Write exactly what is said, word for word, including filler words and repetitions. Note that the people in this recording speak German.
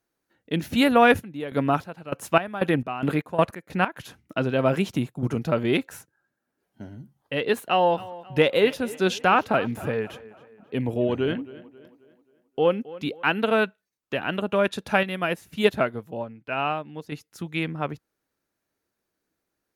In vier Läufen, die er gemacht hat, hat er zweimal den Bahnrekord geknackt. Also der war richtig gut unterwegs. Mhm. Er ist auch der älteste Starter im Feld, im Rodeln. Und die andere, der andere deutsche Teilnehmer ist Vierter geworden. Da muss ich zugeben, habe ich